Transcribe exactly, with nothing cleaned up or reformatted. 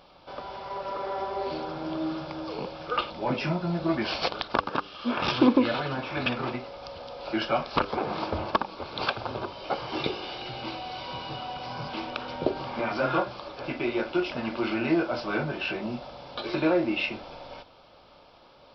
Почему ты мне грубишь? Мы первые начали мне грубить. И что? Зато теперь я точно не пожалею о своем решении. Собирай вещи.